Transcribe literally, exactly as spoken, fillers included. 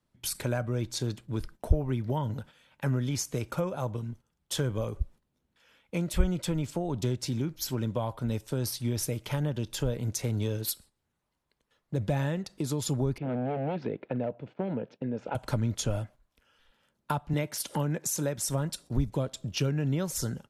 collaborated with Corey Wong and released their co-album, Turbo. In twenty twenty-four, Dirty Loops will embark on their first U S A-Canada tour in ten years. The band is also working on new music, and they'll perform it in this upcoming tour. Up next on Celeb Savant, we've got Jonah Nielsen